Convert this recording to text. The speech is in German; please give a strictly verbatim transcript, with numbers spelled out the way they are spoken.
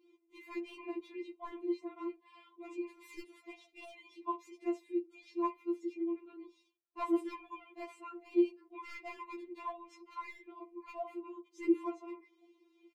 Wir verdienen natürlich ordentlich daran. Uns interessiert es recht wenig, ob sich das für dich langfristig lohnt oder nicht. Was ist denn wohl besser, wenige Buchstaben und Daumen zu teilen und Laufen sinnvoll sein?